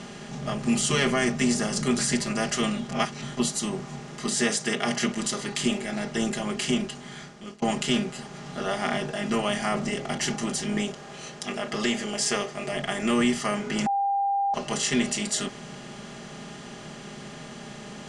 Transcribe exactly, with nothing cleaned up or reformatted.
um, whomsoever it is that is going to sit on that throne uh, supposed to possess the attributes of a king, and I think I'm a king, I'm a born king. I, I know I have the attributes in me, and I believe in myself, and I, I know if I'm being opportunity to